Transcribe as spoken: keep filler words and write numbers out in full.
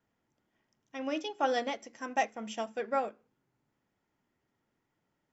I'm waiting for Lanette to come back from Shelford Road